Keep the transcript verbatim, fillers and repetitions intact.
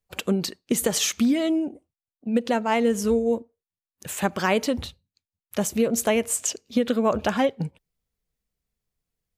Und ist das Spielen mittlerweile so verbreitet, dass wir uns da jetzt hier drüber unterhalten?